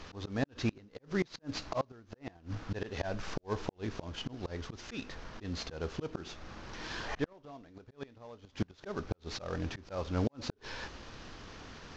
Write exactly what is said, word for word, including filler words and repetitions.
was a manatee in every sense other than that it had four fully functional legs with feet instead of flippers. Darrell Domning, the paleontologist who discovered Pesosaurin in two thousand one, said,